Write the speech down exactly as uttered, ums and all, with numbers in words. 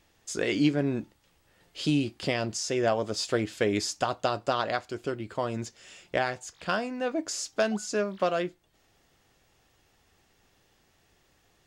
Even he can't say that with a straight face. Dot dot dot after thirty coins. Yeah, it's kind of expensive, but I...